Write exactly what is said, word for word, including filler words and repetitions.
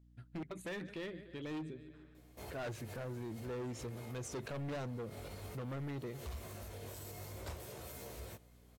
No sé, ¿qué? ¿Qué le dices? Casi, casi le dicen, me estoy cambiando, no me mire.